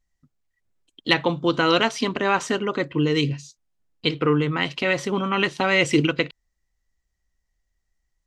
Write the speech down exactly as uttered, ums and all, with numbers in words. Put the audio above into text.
La computadora siempre va a hacer lo que tú le digas. El problema es que a veces uno no le sabe decir lo que